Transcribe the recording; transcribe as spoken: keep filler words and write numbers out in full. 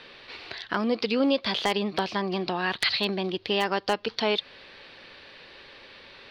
А өнөөдөр юуны талаар энэ долоо хоногийн дугаар гарах юм бэ гэдгээ яг одоо бид хоёр